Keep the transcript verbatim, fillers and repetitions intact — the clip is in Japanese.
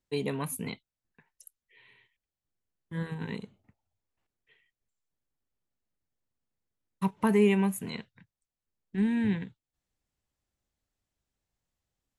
入れますね。はい。葉っぱで入れますね。うん。